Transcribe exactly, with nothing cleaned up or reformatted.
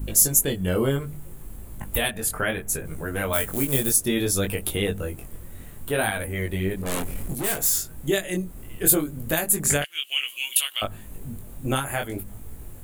And since they know him, that discredits him. Where they're like, we knew this dude as like a kid. Like, get out of here, dude. Like, yes. Yeah, and so that's exactly the point of when we talk about not having